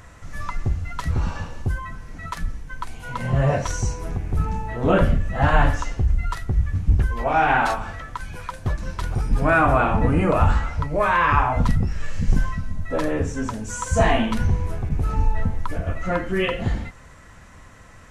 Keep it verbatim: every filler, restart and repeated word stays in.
Yes. Look at that. Wow. Wow, wow, you are. Wow. This is insane. The appropriate